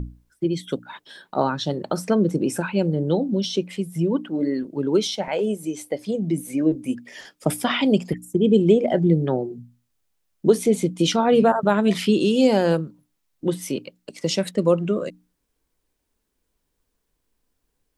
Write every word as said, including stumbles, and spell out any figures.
اغسلي الصبح. آه، عشان أصلًا بتبقي صاحية من النوم وشِّك فيه زيوت وال والوش عايز يستفيد بالزيوت دي، فالصح إنِّك تغسليه بالليل قبل النوم. بُصّي يا ستي، شعري بقى باعمل فيه إيه، بُصّي اكتشفت برضه